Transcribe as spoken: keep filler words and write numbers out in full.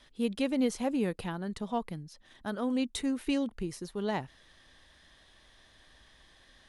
He had given his heavier cannon to Hawkins, and only two field pieces were left.